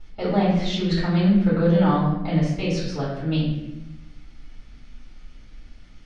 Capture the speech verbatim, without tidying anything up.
At length she was coming for good and all, and a space was left for me.